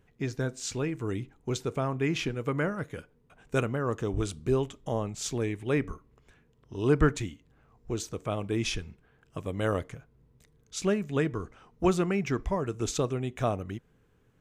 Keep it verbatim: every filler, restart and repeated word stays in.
is that slavery was the foundation of America, that America was built on slave labor. Liberty was the foundation of America. Slave labor was a major part of the Southern economy.